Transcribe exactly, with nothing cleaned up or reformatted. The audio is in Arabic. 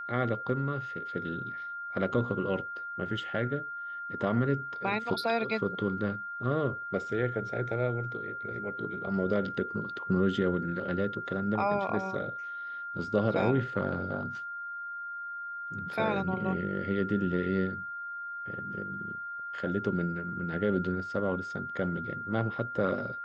أعلى قمة في, في ال... على كوكب الأرض مفيش حاجة اتعملت مع انه في قصير الط- في جدا. الطول ده. اه بس هي كان ساعتها بقى برضو ايه، تلاقي برضو الموضوع التكنو- التكنولوجيا والآلات والكلام ده ما اه كانش اه لسه ازدهر قوي. فعلا. ف فعلا فيعني والله. هي دي اللي ايه يعني خليته من من عجائب الدنيا السبعة، ولسه مكمل يعني مهما حتى